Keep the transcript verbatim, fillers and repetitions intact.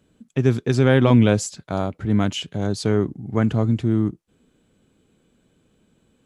It is a very long list, uh, pretty much. Uh, so when talking to